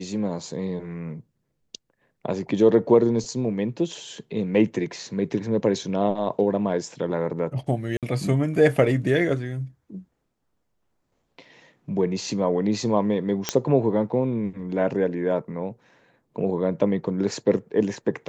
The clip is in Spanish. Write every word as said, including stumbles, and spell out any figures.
Muchísimas. em, así que yo recuerdo en estos momentos eh, Matrix. Matrix me parece una obra maestra, la verdad. Oh, me vi el resumen de Farid Diego, así que... Buenísima, buenísima. Me, me gusta cómo juegan con la realidad, ¿no? Cómo juegan también con el, esper- el espectador